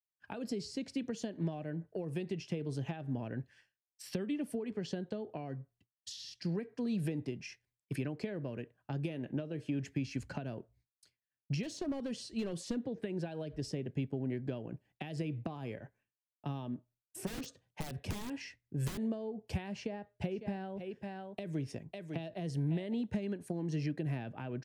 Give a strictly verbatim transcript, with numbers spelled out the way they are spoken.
I would say sixty percent modern or vintage tables that have modern. thirty to forty percent, though, are strictly vintage. If you don't care about it, again, another huge piece you've cut out. Just some other, you know, simple things I like to say to people when you're going as a buyer. Um, first, have cash, Venmo, Cash App, PayPal, PayPal, everything. everything. As many payment forms as you can have. I would